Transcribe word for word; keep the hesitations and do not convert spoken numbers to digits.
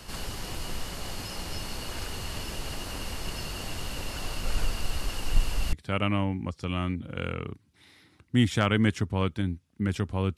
ترن و مثلا میشهرهای متروپولیتن متروپولیتن